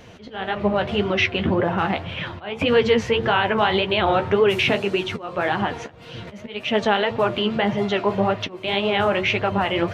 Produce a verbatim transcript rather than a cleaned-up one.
चलाना बहुत ही मुश्किल हो रहा है और इसी वजह से कार वाले ने ऑटो रिक्शा के बीच हुआ बड़ा हादसा। इसमें रिक्शा चालक और तीन पैसेंजर को बहुत चोटें आई हैं और रिक्शे का भारी नुकसान